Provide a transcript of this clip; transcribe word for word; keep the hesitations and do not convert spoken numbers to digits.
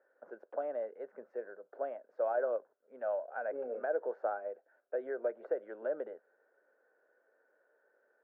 once it's planted, it's considered a plant. So I don't, you know, on a mm. medical side, that you're, like you said, you're limited.